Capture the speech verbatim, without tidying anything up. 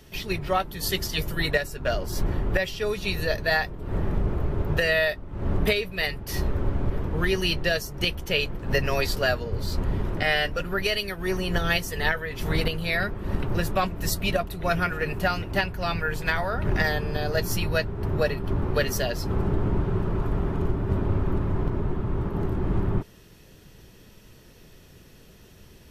Actually dropped to sixty-three decibels. That shows you that, that the pavement really does dictate the noise levels. And but we're getting a really nice and average reading here. Let's bump the speed up to one hundred ten kilometers an hour, and uh, let's see what what it what it says.